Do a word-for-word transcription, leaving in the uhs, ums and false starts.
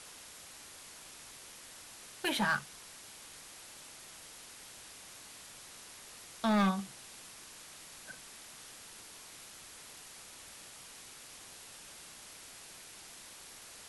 为啥？嗯。